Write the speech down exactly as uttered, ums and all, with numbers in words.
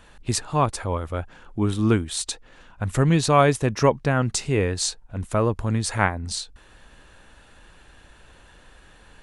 His heart, however, was loosed, and from his eyes there dropped down tears and fell upon his hands.